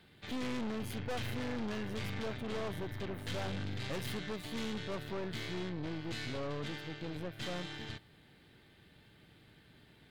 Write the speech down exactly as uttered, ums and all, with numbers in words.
Qui ne s'y parfument, elles explorent tous leurs êtres de femmes. Elles se peaufinent, parfois elles fument, elles déplorent des trucs qu'elles affament.